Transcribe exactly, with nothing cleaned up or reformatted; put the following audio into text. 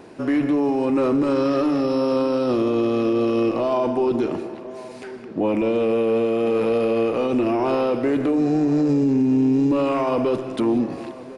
بدون ما أعبد ولا أنا عابد ما عبدتم